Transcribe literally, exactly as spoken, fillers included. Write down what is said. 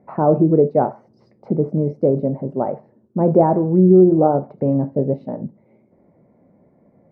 how he would adjust to this new stage in his life. My dad really loved being a physician.